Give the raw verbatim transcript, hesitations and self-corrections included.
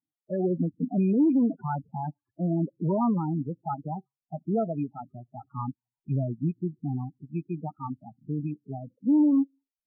Bear with me. Some amazing podcasts, and we're online with podcasts at b l w podcast dot com. We have a YouTube channel, youtube dot com slash baby love dreaming.